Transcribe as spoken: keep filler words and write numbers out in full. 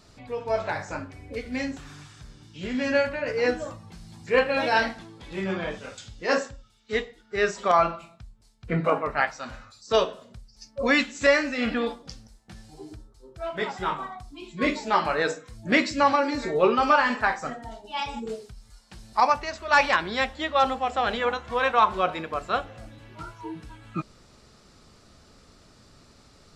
proper fraction. It means numerator is greater than denominator. Yes, it is called improper fraction. So we change into mixed number. Mixed number, yes. Mixed number means whole number and fraction. Yes. अब त्यसको लागि हामी यहाँ के गर्नुपर्छ भने एउटा थोरै रफ गरिदिनु पर्छ.